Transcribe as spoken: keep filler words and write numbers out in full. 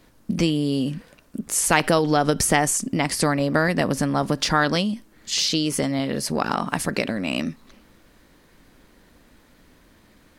the psycho love obsessed next door neighbor that was in love with Charlie. She's in it as well. I forget her name.